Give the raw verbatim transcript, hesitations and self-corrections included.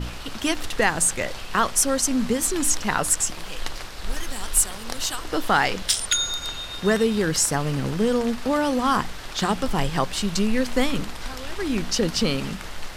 Gift Basket, outsourcing business tasks you hate. What about selling with Shopify? Whether you're selling a little or a lot, Shopify helps you do your thing, however you cha-ching.